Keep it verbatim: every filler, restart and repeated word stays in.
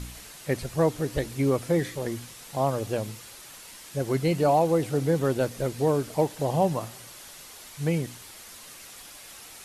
it's appropriate that you officially honor them. That we need to always remember that the word Oklahoma means